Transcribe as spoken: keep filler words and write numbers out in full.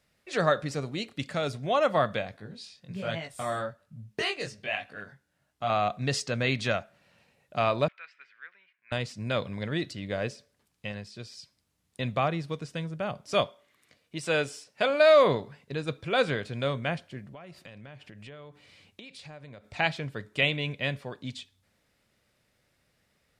Major Heart Piece of the Week because one of our backers, in yes. fact, our biggest backer, uh, Mister Major, uh, left us this really nice note. And I'm going to read it to you guys. And it's just embodies what this thing's about. So, he says, "Hello! It is a pleasure to know Master Wife and Master Joe, each having a passion for gaming and for each